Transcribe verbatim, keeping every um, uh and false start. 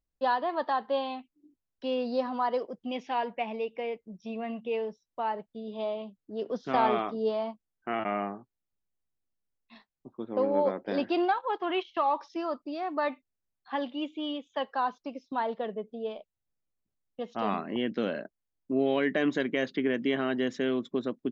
याद है, बताते हैं कि ये हमारे उतने साल पहले के जीवन के उस पार की है, ये उस साल हाँ की है। हाँ, उसको तो समझ बताते हैं। लेकिन ना वो थोड़ी शॉक सी होती है, बट हल्की सी सरकास्टिक स्माइल कर देती है क्रिस्टन। हाँ ये तो है, वो ऑल टाइम सरकास्टिक रहती है, हाँ जैसे उसको सब कुछ